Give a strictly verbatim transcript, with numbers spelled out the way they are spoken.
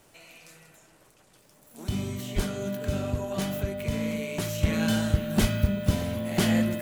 We should go on vacation and